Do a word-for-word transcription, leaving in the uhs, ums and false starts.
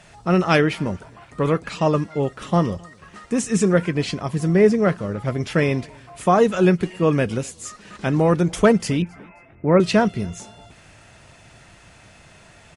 and an Irish monk, Brother Colm O'Connell. This is in recognition of his amazing record of having trained five Olympic gold medalists and more than twenty world champions.